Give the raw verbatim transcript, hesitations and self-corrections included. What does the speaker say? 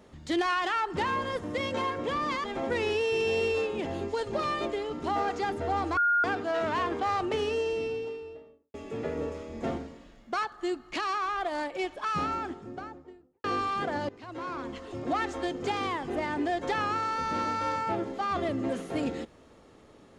Tonight I'm gonna sing and play and free, with wine to pour just for my lover and for me. Batucada, it's on. Batucada, come on. Watch the dance and the dawn fall in the sea.